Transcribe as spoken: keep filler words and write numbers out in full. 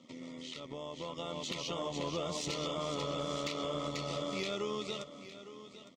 شبا با غم چشامو بستم یه روز